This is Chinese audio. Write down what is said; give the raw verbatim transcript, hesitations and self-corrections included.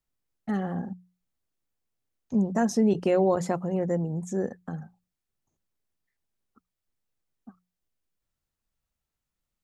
嗯嗯，当时你给我小朋友的名字，嗯。